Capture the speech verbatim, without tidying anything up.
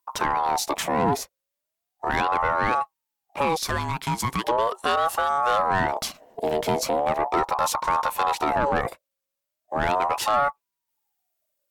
telling us the truth. We're on the right. He's telling the kids that they can be anything they want, even kids who never built a discipline to finish their homework. We're on number two.